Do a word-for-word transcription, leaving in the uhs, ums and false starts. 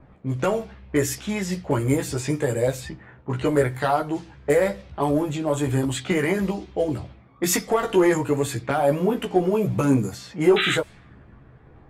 Então, pesquise, conheça, se interesse, porque o mercado é aonde nós vivemos, querendo ou não. Esse quarto erro que eu vou citar é muito comum em bandas, e eu que já